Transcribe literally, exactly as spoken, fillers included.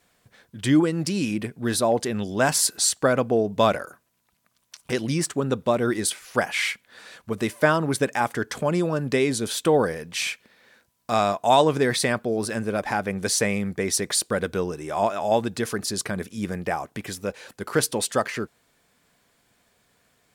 do indeed result in less spreadable butter, at least when the butter is fresh. What they found was that after twenty-one days of storage, uh, all of their samples ended up having the same basic spreadability. All, all the differences kind of evened out because the, the crystal structure